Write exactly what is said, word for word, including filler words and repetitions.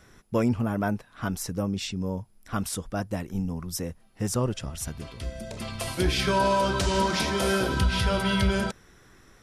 با این هنرمند هم صدا میشیم و هم صحبت در این نوروز هزار و چهارصد و دو. به شاد باشه شمیم